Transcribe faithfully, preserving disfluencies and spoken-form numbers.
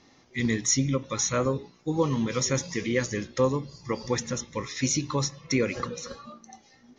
En el siglo pasado hubo numerosas teorías del todo propuestas por físicos teóricos.